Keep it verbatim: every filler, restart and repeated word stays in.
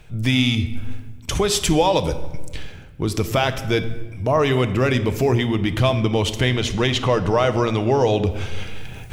The twist to all of it was the fact that Mario Andretti, before he would become the most famous race car driver in the world,